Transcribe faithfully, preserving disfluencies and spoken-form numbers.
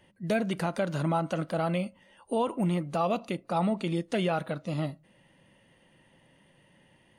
डर दिखाकर धर्मांतरण कराने और उन्हें दावत के कामों के लिए तैयार करते हैं।